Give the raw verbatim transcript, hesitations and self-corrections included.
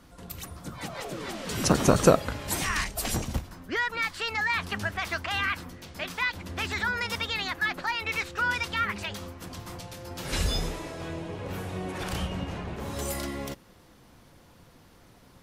Zack, zack, zack. You have not seen the last of Professor Chaos. In fact, this is only the beginning of my plan to destroy the galaxy.